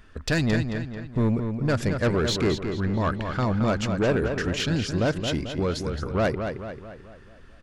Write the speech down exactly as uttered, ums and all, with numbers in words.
D'Artagnan, whom nothing ever escaped, remarked how much redder Truchen's left cheek was than her right.